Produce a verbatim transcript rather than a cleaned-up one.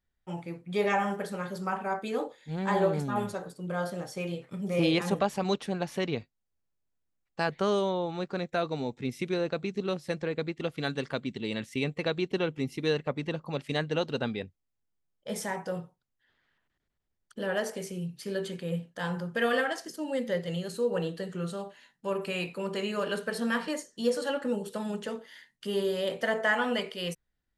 Como que llegaran personajes más rápido a lo que Mm, estábamos acostumbrados en la serie sí, de eso anime. pasa mucho en la serie. Está todo muy conectado como principio de capítulo, centro de capítulo, final del capítulo. Y en el siguiente capítulo, el principio del capítulo es como el final del otro también. Exacto. La verdad es que sí, sí lo chequé tanto. Pero la verdad es que estuvo muy entretenido, estuvo bonito incluso, porque como te digo, los personajes, y eso es algo que me gustó mucho, que trataron de que